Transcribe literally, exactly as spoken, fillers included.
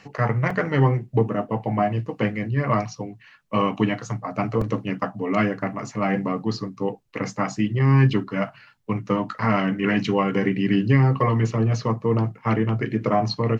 karena kan memang beberapa pemain itu pengennya langsung uh, punya kesempatan tuh untuk nyetak bola ya, karena selain bagus untuk prestasinya juga untuk uh, nilai jual dari dirinya kalau misalnya suatu hari nanti ditransfer